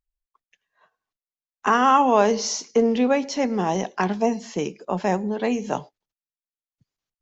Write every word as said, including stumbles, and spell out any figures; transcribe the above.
A oes unrhyw eitemau arfenthyg o fewn yr eiddo?